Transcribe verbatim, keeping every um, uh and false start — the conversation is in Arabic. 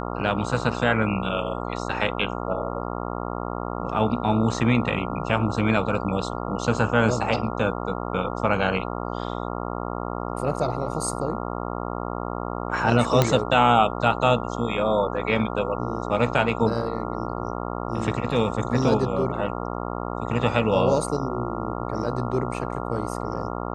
لا، مسلسل فعلا آه، يستحق ال- او او موسمين تقريبا، مش عارف موسمين او ثلاث مواسم. مسلسل فعلا يستحق اه، ان انت تت- تتفرج عليه. اتفرجت على حلقة خاصة طيب؟ ده حالة محتاج خاصة قوي. بتاع بتاع طه دسوقي، اه ده جامد ده برضه، مم. اتفرجت عليه ده كله. جامد أوي. مم. فكرته وكان فكرته مأدي الدور. حلو. فكرته حلوه هو اه. اصلا كان مأدي الدور بشكل كويس كمان.